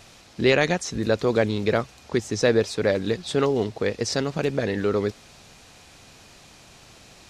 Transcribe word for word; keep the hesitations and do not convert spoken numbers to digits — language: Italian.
Le ragazze della toga nigra, queste Cyber sorelle, sono ovunque e sanno fare bene il loro mestiere.